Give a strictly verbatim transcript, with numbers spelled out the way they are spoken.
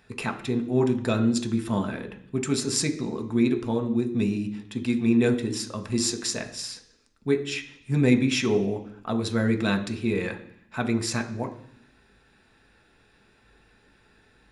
The captain ordered guns to be fired, which was the signal agreed upon with me to give me notice of his success, which, you may be sure, I was very glad to hear, having sat what